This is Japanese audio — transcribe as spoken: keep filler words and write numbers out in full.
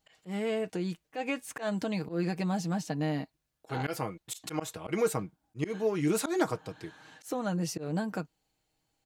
えーと、いっかげつかんとにかく追いかけ回しましたね。これ皆さん知ってました？有森さん入部を許されなかったっていう。そうなんですよ。なんか